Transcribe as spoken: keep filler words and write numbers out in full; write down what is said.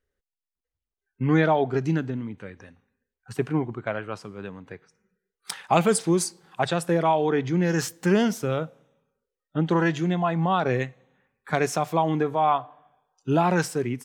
Nu era o grădină denumită Eden. Asta e primul lucru pe care aș vrea să-l vedem în text. Altfel spus, aceasta era o regiune restrânsă într-o regiune mai mare care se afla undeva la răsărit,